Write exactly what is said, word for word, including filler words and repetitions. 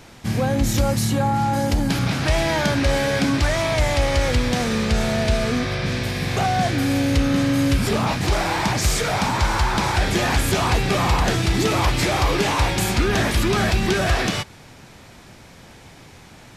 When structure bend and break beneath the pressure, decipher the codex is within.